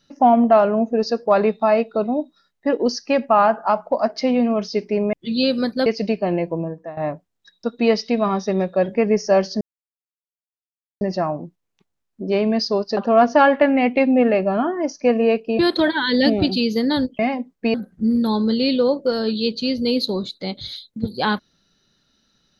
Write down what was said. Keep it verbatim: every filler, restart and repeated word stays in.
Form डालूं, फिर उसे क्वालिफाई करूं, फिर उसके बाद आपको अच्छे यूनिवर्सिटी में ये मतलब पीएचडी करने को मिलता है। तो पीएचडी वहां से मैं करके रिसर्च में जाऊं, यही मैं सोच, थोड़ा सा अल्टरनेटिव मिलेगा ना इसके लिए कि ये थोड़ा अलग भी हम्म चीज है ना। मैं पी- नॉर्मली लोग अ, ये चीज नहीं सोचते हैं। आप